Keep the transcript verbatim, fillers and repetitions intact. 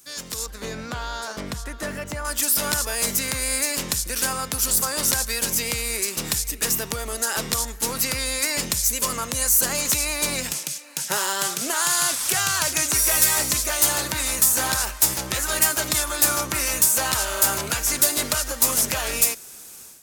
Тут вина. Ты-то хотела чувства обойти, держала душу свою заперти. Теперь с тобой мы на одном пути, с него нам не сойти. Она как дикая, дикая львица, без вариантов не влюбиться. Она к себе не подпускает.